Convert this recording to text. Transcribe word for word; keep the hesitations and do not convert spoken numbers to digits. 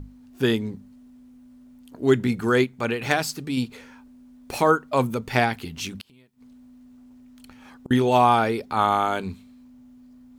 thing would be great, but it has to be part of the package. You can't rely on